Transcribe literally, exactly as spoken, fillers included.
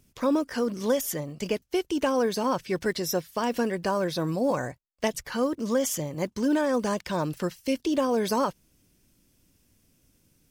Promo code LISTEN to get fifty dollars off your purchase of five hundred dollars or more. That's code LISTEN at Blue Nile dot com for fifty dollars off.